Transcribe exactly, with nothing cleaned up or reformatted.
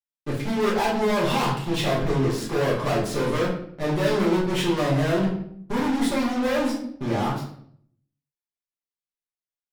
If he were Admiral Hawke, he shall pay his score, cried Silver, and then relinquishing my hand, who did you say he was? he asked.